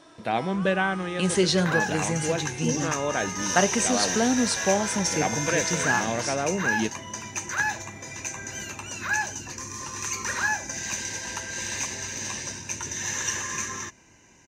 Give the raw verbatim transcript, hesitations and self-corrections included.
ensejando a presença divina, para que seus planos possam ser concretizados.